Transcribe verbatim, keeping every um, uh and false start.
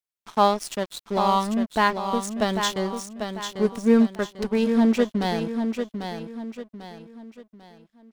Hall stretched long, backless benches with room for three hundred men.